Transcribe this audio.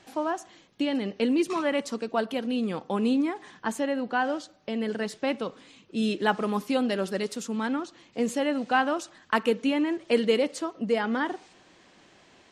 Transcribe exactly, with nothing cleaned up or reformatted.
xenófobas tienen el mismo derecho que cualquier niño o niña a ser educados en el respeto y la promoción de los derechos humanos, en ser educados a que tienen el derecho de amar